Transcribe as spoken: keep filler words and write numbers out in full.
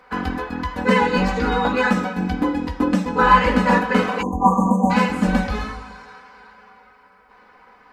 Félix Junior, cuarenta